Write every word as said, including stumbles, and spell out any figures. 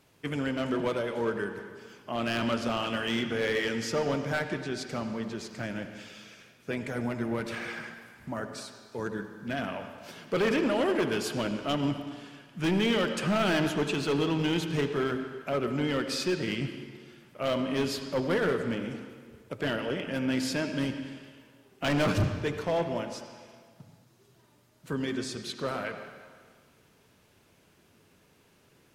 Even remember what I ordered on Amazon or eBay. And so when packages come, we just kind of think, I wonder what Mark's ordered now. But I didn't order this one. Um, the New York Times, which is a little newspaper out of New York City, um, is aware of me, apparently, and they sent me, I know they called once for me to subscribe.